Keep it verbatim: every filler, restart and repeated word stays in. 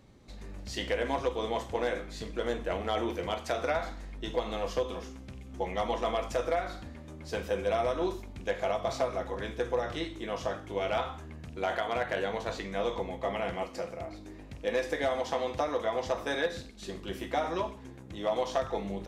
Si queremos lo podemos poner simplemente a una luz de marcha atrás y cuando nosotros pongamos la marcha atrás se encenderá la luz, dejará pasar la corriente por aquí y nos actuará la cámara que hayamos asignado como cámara de marcha atrás. En este que vamos a montar lo que vamos a hacer es simplificarlo y vamos a conmutar